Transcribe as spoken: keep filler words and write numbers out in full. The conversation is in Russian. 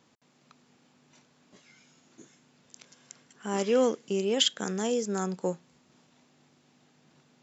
орел и решка наизнанку